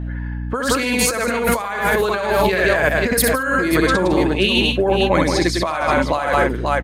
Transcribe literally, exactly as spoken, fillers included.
First game, seven oh five, Philadelphia at Pittsburgh. We have a total of eighty-four point six five implied.